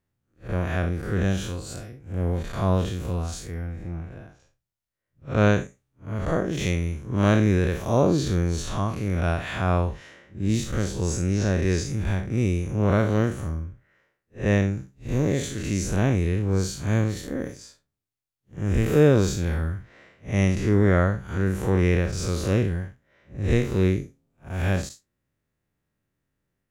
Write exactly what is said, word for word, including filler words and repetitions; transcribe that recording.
They don't have any credentials, like no college philosophy or anything like that. But R J reminded me that all I was doing was talking about how these principles and these ideas impact me and what I've learned from them. And the only expertise that I needed was my own experience. And thankfully I listened to her. And here we are, one hundred forty-eight episodes later. And thankfully I had